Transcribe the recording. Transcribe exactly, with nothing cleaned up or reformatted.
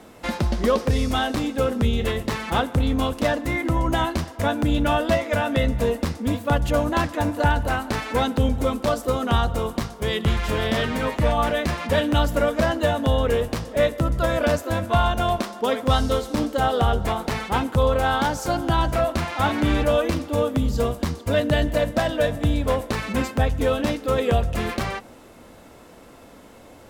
Io prima di dormire, al primo chiar di luna, cammino allegramente, mi faccio una cantata, quantunque un po' stonato, felice è il mio cuore del nostro grande amore, e tutto il resto è vano. Poi quando spunta l'alba, ancora assonnato, ammiro il tuo viso, splendente, bello e vivo, mi specchio nei tuoi occhi.